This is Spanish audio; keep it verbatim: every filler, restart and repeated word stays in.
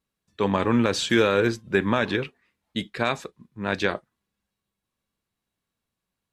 Tomaron las ciudades de Mayer y Qaf Nayab.